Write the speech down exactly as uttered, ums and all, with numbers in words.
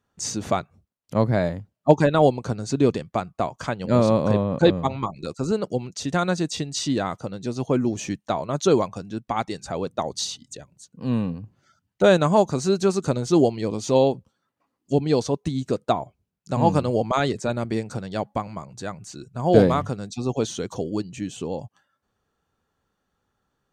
吃饭 ，OK OK， 那我们可能是六点半到，看有没有什么可以、呃、可以帮忙的。可是我们其他那些亲戚啊，可能就是会陆续到，那最晚可能就是八点才会到齐这样子。嗯，对。然后可是就是可能是我们有的时候，我们有时候第一个到，然后可能我妈也在那边，可能要帮忙这样子。然后我妈可能就是会随口问一句说：“